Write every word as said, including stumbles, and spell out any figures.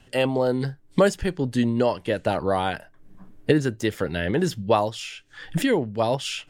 Emlyn. Most people do not get that right. It is a different name. It is Welsh. If you're Welsh,